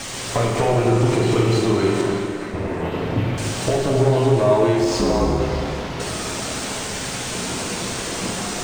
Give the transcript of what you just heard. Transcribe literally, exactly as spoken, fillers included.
I told you to look at what he's doing. What I'm gonna do now is um,